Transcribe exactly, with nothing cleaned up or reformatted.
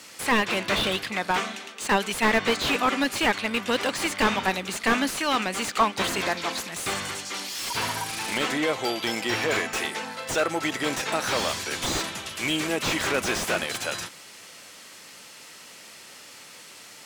სააგენტო შეიქმნება. საუდის არაბეთში ორმოცი აქლემი ბოტოქსის გამოყენების გამო სილამაზის კონკურსიდან მოხსნეს. Media Holding-ი ჰერეთი წარმოგიდგენთ ახალ ამბებს. ნინა ჩიხრაძესთან ერთად.